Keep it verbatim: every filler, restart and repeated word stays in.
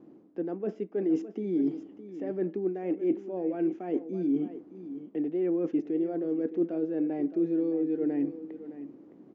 The number sequence is T seven two nine eight four one five E, and the date of birth is twenty-one November two thousand nine, two zero zero nine.